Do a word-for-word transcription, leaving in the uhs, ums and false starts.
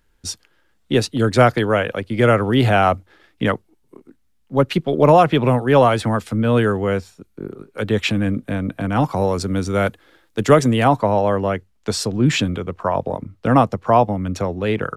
Yes, you're exactly right. Like you get out of rehab, you know, what people, what a lot of people don't realize who aren't familiar with addiction and, and, and alcoholism is that the drugs and the alcohol are like the solution to the problem. They're not the problem until later.